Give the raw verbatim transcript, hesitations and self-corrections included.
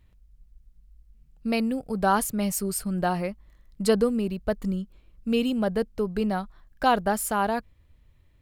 ਮੈਨੂੰ ਉਦਾਸ ਮਹਿਸੂਸ ਹੁੰਦਾ ਹੈ ਜਦੋਂ ਮੇਰੀ ਪਤਨੀ ਮੇਰੀ ਮਦਦ ਤੋਂ ਬਿਨਾਂ ਘਰ ਦਾ ਸਾਰਾ